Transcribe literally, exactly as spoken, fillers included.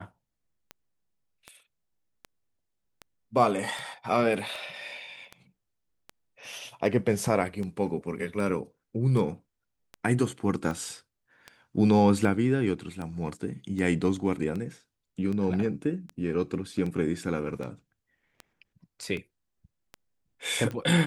Vale, a ver, hay que pensar aquí un poco, porque claro, uno, hay dos puertas. Uno es la vida y otro es la muerte, y hay dos guardianes, y uno Claro, miente y el otro siempre dice la verdad. sí. Te pu-